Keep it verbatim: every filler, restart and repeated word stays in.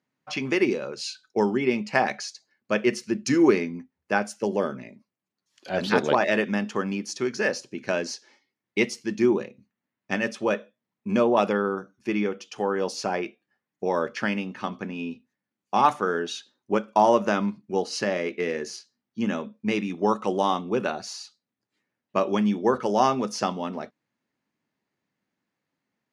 watching videos or reading text, but it's the doing that's the learning. Absolutely. And that's why Edit Mentor needs to exist, because it's the doing. And it's what no other video tutorial site or training company offers. What all of them will say is, you know, maybe work along with us. But when you work along with someone like